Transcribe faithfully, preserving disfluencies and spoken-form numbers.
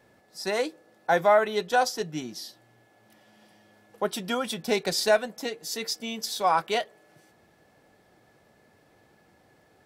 See? I've already adjusted these. What you do is you take a seven sixteenths socket,